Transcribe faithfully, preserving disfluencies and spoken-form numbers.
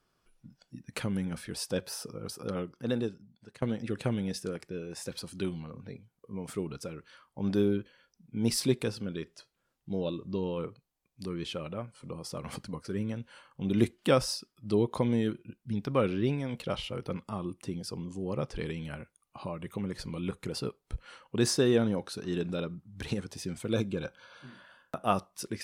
the coming of your steps, eller det, the coming, your coming is the, like the steps of doom eller någonting, om förordet, så här, om du misslyckas med ditt mål, då, då är vi körda, för då har Sauron fått tillbaka ringen. Om du lyckas, då kommer ju inte bara ringen krascha, utan allting som våra tre ringar har, det kommer liksom bara luckras upp. Och det säger han ju också i det där brevet till sin förläggare, mm. att